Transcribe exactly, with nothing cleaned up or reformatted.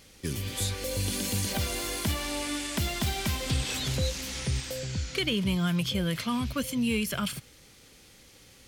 News. Good evening, I'm Michaela Clark with the news at